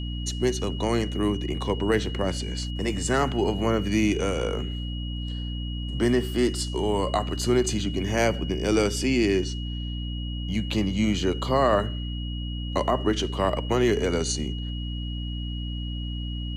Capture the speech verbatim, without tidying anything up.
expense of going through the incorporation process. An example of one of the uh, benefits or opportunities you can have with an L L C is you can use your car or operate your car up under your L L C.